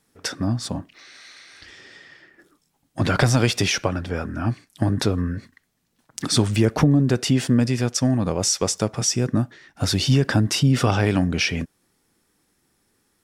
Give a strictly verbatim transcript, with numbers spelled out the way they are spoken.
Ne? So. Und da kann es dann richtig spannend werden. Ja? Und ähm, so Wirkungen der tiefen Meditation oder was, was da passiert. Ne? Also hier kann tiefe Heilung geschehen.